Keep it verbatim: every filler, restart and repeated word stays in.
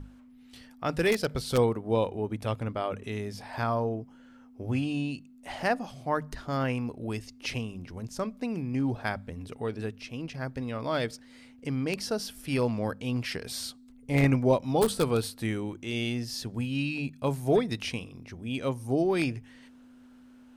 On today's episode, what we'll be talking about is how we have a hard time with change. When something new happens or there's a change happening in our lives, it makes us feel more anxious. And what most of us do is we avoid the change. We avoid